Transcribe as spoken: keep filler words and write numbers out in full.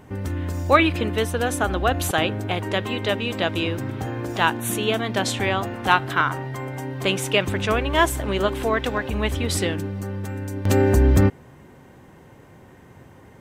Or you can visit us on the website at w w w dot c m industrial dot com. Thanks again for joining us, and we look forward to working with you soon.